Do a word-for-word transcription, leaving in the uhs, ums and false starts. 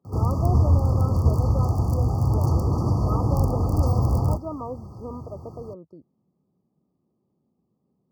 नागाजनानां जनजातीयनृत्यानि नागाजन्य सहजमौग्ध्यं प्रकटयन्ति।